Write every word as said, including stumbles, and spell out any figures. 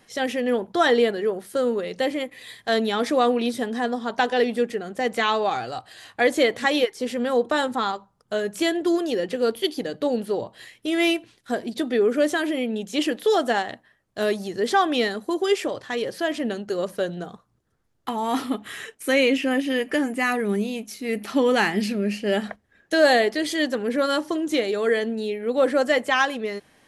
像是那种锻炼的这种氛围。但是，呃，你要是玩武力全开的话，大概率就只能在家玩了，而且它也其实没有办法。呃，监督你的这个具体的动作，因为很，就比如说像是你即使坐在呃椅子上面挥挥手，它也算是能得分的。哦，所以说是更加容易去偷懒，是不是？对，就是怎么说呢？风解游人，你如果说在家里面。